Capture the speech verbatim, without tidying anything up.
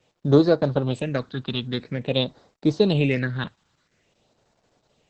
Dose का confirmation doctor की रेख देख में करें। किसे नहीं लेना है?